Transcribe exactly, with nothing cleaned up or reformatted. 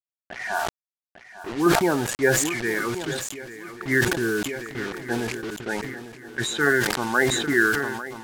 Working on this yesterday, I was just here to, to finish this thing. I started from right here.